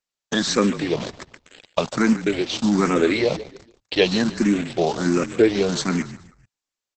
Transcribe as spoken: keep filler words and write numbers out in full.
en santidad, al frente de su ganadería, que ayer triunfó en la feria de San Isidro.